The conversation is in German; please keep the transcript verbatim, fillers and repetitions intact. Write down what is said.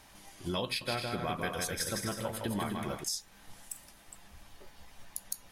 Lautstark bewarb er das Extrablatt auf dem Marktplatz.